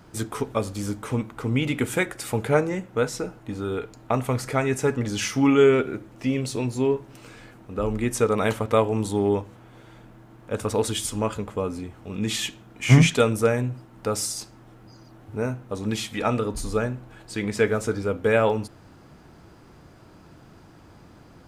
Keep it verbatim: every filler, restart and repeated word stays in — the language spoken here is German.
Diese, also diese Com- Comedic-Effekt von Kanye, weißt du? Diese Anfangs-Kanye-Zeit mit diesen Schule-Themes und so. Und darum geht es ja dann einfach darum, so etwas aus sich zu machen quasi. Und nicht schüchtern sein, das, ne? Also nicht wie andere zu sein. Deswegen ist ja ganz dieser Bär und